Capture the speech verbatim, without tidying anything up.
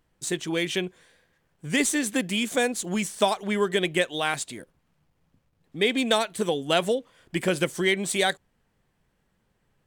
situation. This is the defense we thought we were going to get last year. Maybe not to the level because the free agency act